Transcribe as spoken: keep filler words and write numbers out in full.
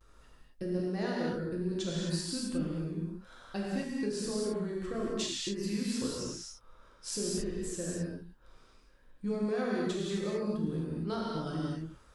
In the manner in which I have stood by you, I think this sort of reproach is useless. So Pitt said, "Your marriage is your own doing, not mine.